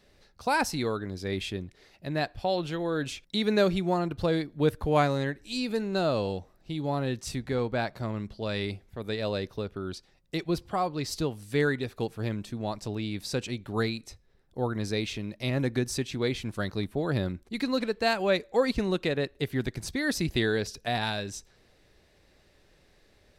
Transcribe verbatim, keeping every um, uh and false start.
classy organization, and that Paul George, even though he wanted to play with Kawhi Leonard, even though he wanted to go back home and play for the L A Clippers, it was probably still very difficult for him to want to leave such a great organization and a good situation, frankly, for him. You can look at it that way, or you can look at it, if you're the conspiracy theorist, as